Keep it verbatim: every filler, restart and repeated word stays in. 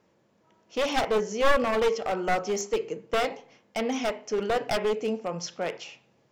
He had zero knowledge of logistics then and had to learn everything from scratch.